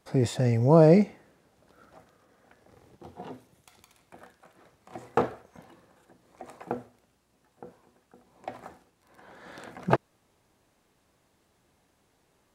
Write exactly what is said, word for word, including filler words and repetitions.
the same way.